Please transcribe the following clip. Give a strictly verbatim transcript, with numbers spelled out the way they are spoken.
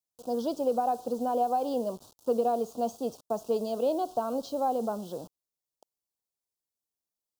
Жители барак признали аварийным, собирались сносить. В последнее время там ночевали бомжи.